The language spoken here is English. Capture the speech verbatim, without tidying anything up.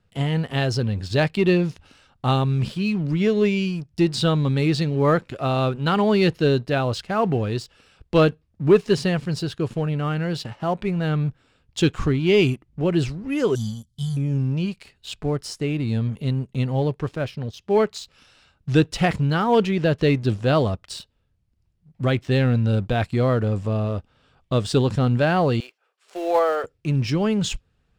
and as an executive. Um, he really did some amazing work, uh, not only at the Dallas Cowboys, but with the San Francisco forty-niners, helping them to create what is really a unique sports stadium in, in all of professional sports. The technology that they developed right there in the backyard of uh, of Silicon Valley for enjoying